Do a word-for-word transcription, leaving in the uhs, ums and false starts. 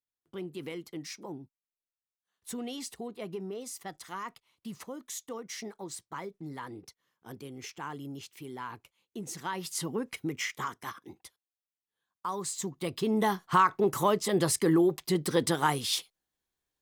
bringt die Welt in Schwung. Zunächst holt er gemäß Vertrag die Volksdeutschen aus Baltenland, an denen Stalin nicht viel lag, ins Reich zurück mit starker Hand. Auszug der Kinder, Hakenkreuz in das gelobte Dritte Reich.